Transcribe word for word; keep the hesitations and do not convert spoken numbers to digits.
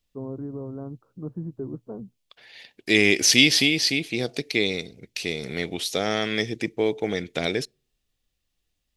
como ruido blanco. No sé si te gustan. Eh, sí, sí, sí, fíjate que, que me gustan ese tipo de documentales.